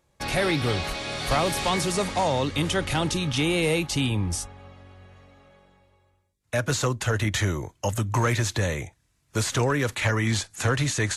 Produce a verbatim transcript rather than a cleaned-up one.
Kerry Group, proud sponsors of all inter-county G A A teams. Episode thirty-two of The Greatest Day, the story of Kerry's thirty-six